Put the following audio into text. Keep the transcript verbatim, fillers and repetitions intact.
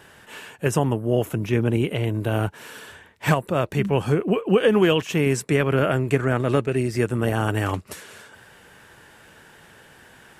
is on the wharf in Germany and uh, help uh, people who were in wheelchairs be able to um, get around a little bit easier than they are now.